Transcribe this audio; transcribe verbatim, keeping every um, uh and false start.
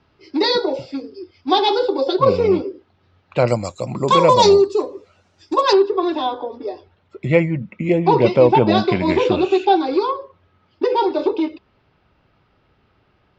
ndenge bofingi makambo so bosa ko fini tala makambo lobela ba YouTube moi YouTube on va combien il y a eu il y a eu d'appel pour quelque chose on ne fait pas na yo mais quand on qui